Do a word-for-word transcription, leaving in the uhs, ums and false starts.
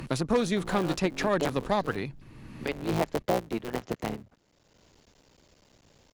I suppose you've come to take charge of the property. When we have the time, they don't have the time.